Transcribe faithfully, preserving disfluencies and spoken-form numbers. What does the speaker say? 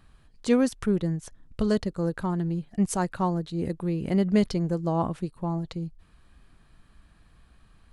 Jurisprudence, political economy, and psychology agree in admitting the law of equality.